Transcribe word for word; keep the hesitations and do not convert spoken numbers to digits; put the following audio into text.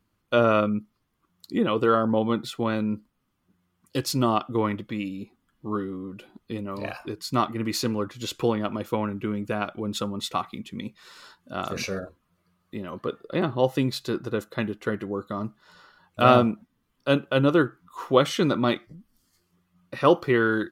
um, you know, there are moments when it's not going to be rude. You know, yeah. It's not going to be similar to just pulling out my phone and doing that when someone's talking to me. Um, For sure. You know, but yeah, all things to, that I've kind of tried to work on. Yeah. Um, an, another question that might help here